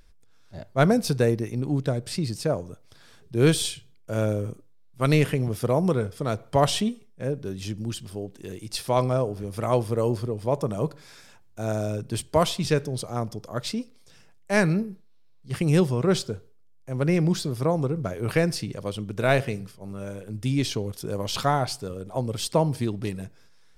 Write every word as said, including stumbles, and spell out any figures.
Ja. Wij mensen deden in de oertijd precies hetzelfde. Dus uh, wanneer gingen we veranderen? Vanuit passie. Hè? Dus je moest bijvoorbeeld uh, iets vangen of een vrouw veroveren of wat dan ook. Uh, dus passie zette ons aan tot actie. En je ging heel veel rusten. En wanneer moesten we veranderen? Bij urgentie. Er was een bedreiging van uh, een diersoort. Er was schaarste. Een andere stam viel binnen.